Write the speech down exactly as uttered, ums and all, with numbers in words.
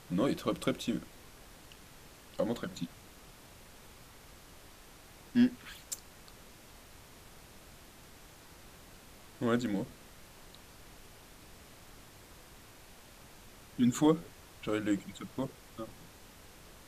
Non, il est très, très petit. Vraiment très petit. Hmm. Ouais, dis-moi. Une fois? J'aurais eu qu'une seule fois. Ah.